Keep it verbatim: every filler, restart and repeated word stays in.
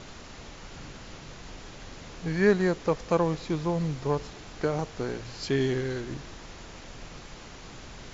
Виолетта, второй сезон, двадцать пятая серия.